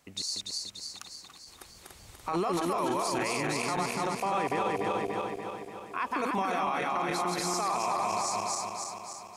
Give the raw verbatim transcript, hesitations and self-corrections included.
A lot of folks say it's come from the Bible. Apple of my eye, I promise you